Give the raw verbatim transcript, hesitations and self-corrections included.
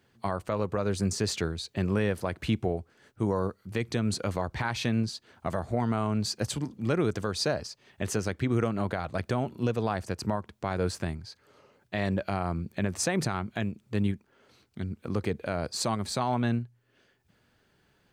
our fellow brothers and sisters and live like people who are victims of our passions, of our hormones. That's literally what the verse says. And it says, like, people who don't know God, like, don't live a life that's marked by those things. And um, and at the same time, and then you and look at uh, Song of Solomon,